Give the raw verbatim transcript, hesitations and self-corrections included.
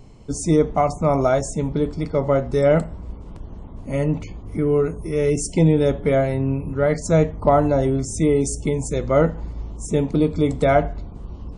To see a personalized, simply click over there and your uh, skin will appear. In right side corner you will see a screensaver. Simply click that